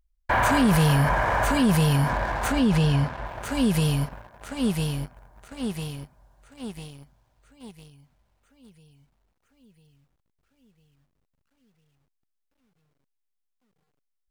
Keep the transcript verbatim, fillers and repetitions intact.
Preview, preview, preview, preview, preview, preview, preview, preview.